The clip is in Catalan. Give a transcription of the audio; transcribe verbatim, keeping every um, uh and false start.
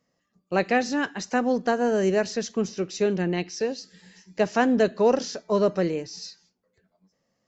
La casa està voltada de diverses construccions annexes que fan de corts o de pallers.